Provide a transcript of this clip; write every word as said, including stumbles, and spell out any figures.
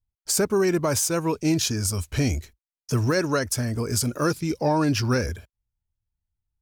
Separated by several inches of pink, the red rectangle is an earthy orange-red.